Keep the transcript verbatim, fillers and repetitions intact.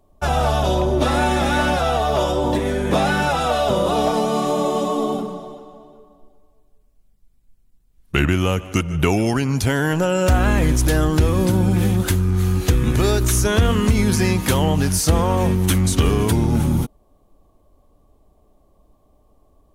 Baby, lock the door and turn the lights down low. Put some music on that's soft and slow.